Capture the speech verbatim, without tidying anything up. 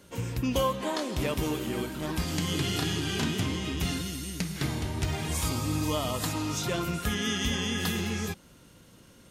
无解也无药通医，思啊思相依。